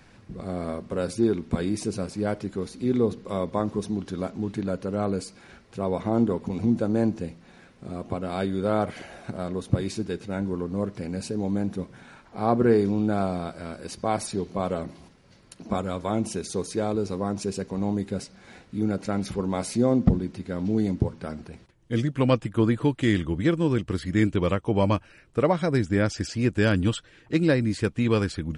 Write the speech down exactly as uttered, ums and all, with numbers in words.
uh, Brasil, países asiáticos y los uh, bancos multila- multilaterales trabajando conjuntamente uh, para ayudar a los países del Triángulo Norte en ese momento, abre un uh, espacio para, para avances sociales, avances económicos y una transformación política muy importante. El diplomático dijo que el gobierno del presidente Barack Obama trabaja desde hace siete años en la iniciativa de seguridad